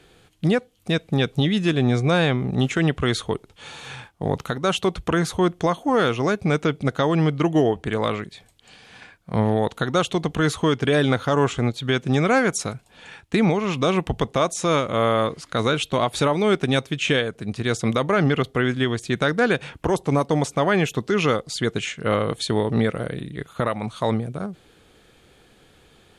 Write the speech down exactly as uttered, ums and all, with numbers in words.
Нет, нет, нет, не видели, не знаем, ничего не происходит. Вот. Когда что-то происходит плохое, желательно это на кого-нибудь другого переложить. Вот. Когда что-то происходит реально хорошее, но тебе это не нравится, ты можешь даже попытаться э, сказать, что а все равно это не отвечает интересам добра, мира, справедливости и так далее, просто на том основании, что ты же светоч э, всего мира и храм на холме, да?